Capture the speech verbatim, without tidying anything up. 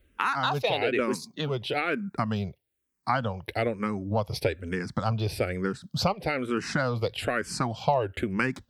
I, I found I that it was, it, which I, I mean, I don't, I don't know what the statement is, but I'm just saying there's sometimes there's shows that try so hard to make